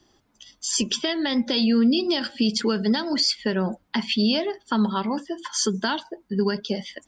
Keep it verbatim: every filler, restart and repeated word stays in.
Seg tama n tayunin iɣef yettwabna usefru, afyir, tameɣrut, taṣeddart d wakat.